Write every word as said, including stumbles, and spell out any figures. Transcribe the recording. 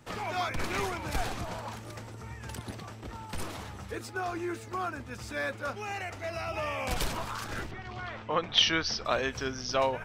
Stop doing that! It's no use running, DeSanta. Und tschüss, alte Sau.